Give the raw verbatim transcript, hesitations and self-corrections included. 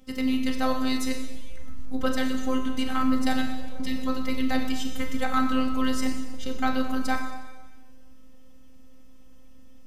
যেতে নির্দেশ দেওয়া হয়েছে। উপাচার্য ফরিদুদ্দিন আহমেদ জানান, যে পদত্যাগের দাবিতে শিক্ষার্থীরা আন্দোলন করেছেন সে প্রাধ্যক্ষ যা